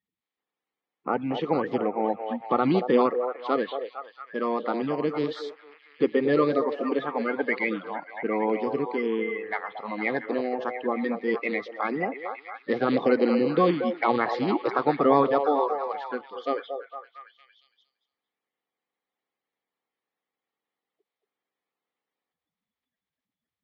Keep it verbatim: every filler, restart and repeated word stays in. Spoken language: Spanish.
no sé cómo decirlo, como para mí peor, ¿sabes? Pero también yo creo que es, depende de lo que te acostumbres a comer de pequeño, ¿no? Pero yo creo que la gastronomía que tenemos actualmente en España es de las mejores del mundo y aún así está comprobado ya por expertos, ¿sabes?